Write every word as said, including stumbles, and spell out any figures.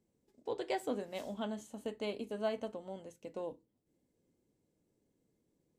ポッドキャストでね、お話しさせていただいたと思うんですけど、